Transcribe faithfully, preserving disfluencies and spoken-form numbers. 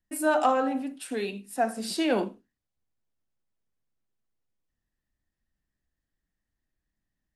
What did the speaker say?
The Olive Tree. Você assistiu?